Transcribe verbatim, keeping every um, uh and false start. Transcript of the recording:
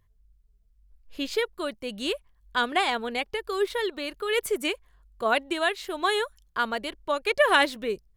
হিসেব করতে গিয়ে আমরা এমন একটা কৌশল বের করেছি যে কর দেওয়ার সময়ও আমাদের পকেটও হাসবে!